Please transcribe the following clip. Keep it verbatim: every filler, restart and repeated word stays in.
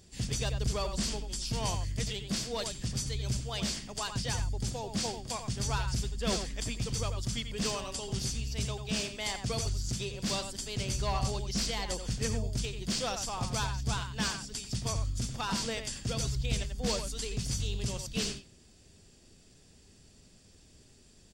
We got the brothers smoking strong and drinking forty, but stay on point and watch out for po-po, pump the rocks for dough and beat the brothers creeping on a load of streets. Ain't no game, mad brothers is getting bust. If it ain't God or your shadow, then who can you trust? Hard rocks, rock knots, so these punk, Tupac lip. Brothers can't afford, so they scheming on skinny